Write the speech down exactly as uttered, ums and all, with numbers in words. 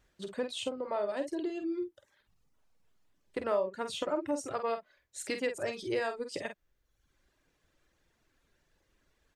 Du könntest schon normal weiterleben. Genau, du kannst schon anpassen, aber es geht jetzt eigentlich eher wirklich